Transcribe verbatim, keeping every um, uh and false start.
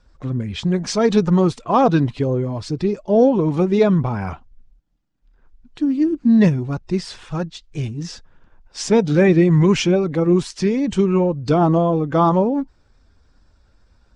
Proclamation excited the most ardent curiosity all over the Empire. "Do you know what this fudge is?" said Lady Mushel Garusti to Lord Darnall Garnall.